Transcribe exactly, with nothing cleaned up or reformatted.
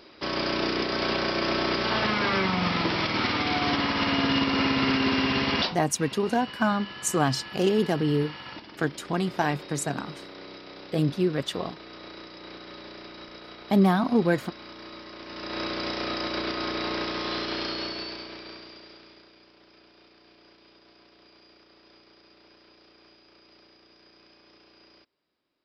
That's ritual.com slash AAW for twenty-five percent off. Thank you, Ritual. And now a word from...